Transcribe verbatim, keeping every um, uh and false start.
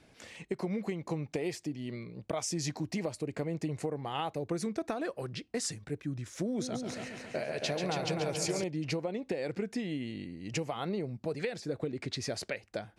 E comunque in contesti di prassi esecutiva storicamente informata o presunta tale, oggi è sempre più diffusa. Eh, c'è una c'è generazione c'è di giovani interpreti, Giovanni, un po' diversi da quelli che ci si aspetta.